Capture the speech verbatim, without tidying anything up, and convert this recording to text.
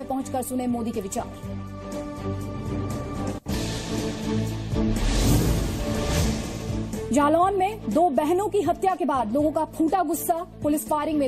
पहुंचकर सुने मोदी के विचार। जालौन में दो बहनों की हत्या के बाद लोगों का फूटा गुस्सा, पुलिस फायरिंग में